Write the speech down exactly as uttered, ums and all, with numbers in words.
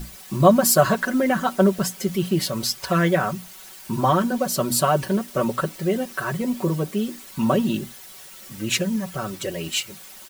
मम सहकर्मिणः अनुपस्थितिः संस्थायां मानवसंसाधनप्रमुखत्वेन कार्यं कुर्वती मयि विषण्णतां जनयिष्यति।